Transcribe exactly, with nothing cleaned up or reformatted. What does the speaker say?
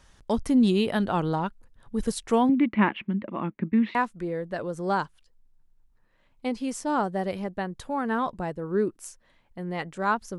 Ottigny and Arlac, with a strong detachment of arquebus half-beard that was left. And he saw that it had been torn out by the roots, and that drops of